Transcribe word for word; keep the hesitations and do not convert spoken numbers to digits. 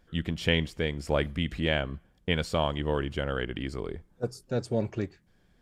you can change things like B P M in a song you've already generated easily. That's that's one click.